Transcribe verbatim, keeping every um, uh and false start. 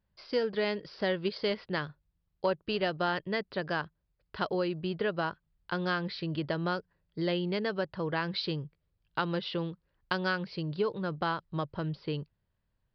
children ꯁꯔꯕꯤꯁꯦꯁꯅ ꯑꯣꯠꯄꯤꯔꯕ ꯅꯠꯇ꯭ꯔꯒ ꯊꯑꯣꯏꯕꯤꯗ꯭ꯔꯕ ꯑꯉꯥꯡꯁꯤꯡꯒꯤꯗꯃꯛ ꯂꯩꯅꯅꯕ ꯊꯧꯔꯥꯡꯁꯤꯡ ꯑꯃꯁꯨꯡ ꯑꯉꯥꯡꯁꯤꯡ ꯌꯣꯛꯅꯕ ꯃꯐꯝꯁꯤꯡ